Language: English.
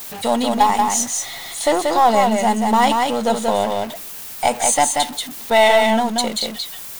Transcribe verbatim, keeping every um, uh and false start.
Tony Banks, Phil Collins and Mike Rutherford, except where noted.